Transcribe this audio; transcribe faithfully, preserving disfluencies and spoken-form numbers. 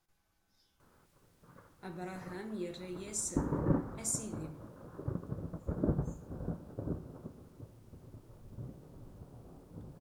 Abṛaham irra-yas: A Sidi!